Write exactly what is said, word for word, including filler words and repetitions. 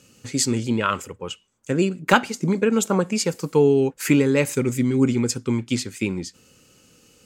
αρχίσει να γίνει άνθρωπος. Δηλαδή, κάποια στιγμή πρέπει να σταματήσει αυτό το φιλελεύθερο δημιούργημα της ατομικής ευθύνης.